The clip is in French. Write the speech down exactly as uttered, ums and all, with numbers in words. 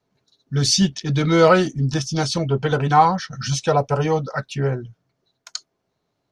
Le site est demeuré une destination de pèlerinage jusqu'à la période actuelle.